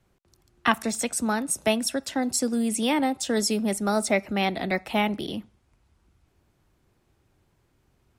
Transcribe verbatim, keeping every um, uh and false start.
After six months, Banks returned to Louisiana to resume his military command under Canby.